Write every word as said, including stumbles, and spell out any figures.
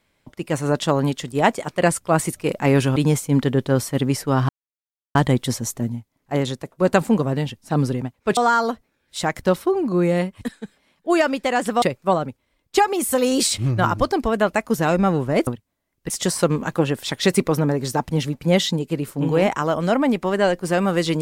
Optika sa začalo niečo diať a teraz klasické, a Jožo, prinesiem to do toho servisu a hádaj, čo sa stane. A je, že tak bude tam fungovať, ne? Že, samozrejme. Počulal, však to funguje. Ujo mi teraz vo... volá mi. Čo myslíš? No a potom povedal takú zaujímavú vec, čo som, akože však všetci poznáme, takže zapneš, vypneš, niekedy funguje, mm. ale on normálne povedal takú zaujímavú vec, že